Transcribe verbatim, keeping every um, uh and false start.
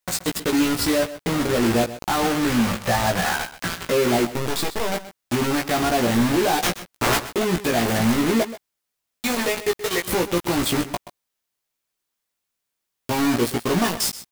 experiencia en realidad aumentada. El iPhone doce Pro tiene una cámara gran angular, ultra gran angular y un lente telefoto con zoom con doce Pro Max.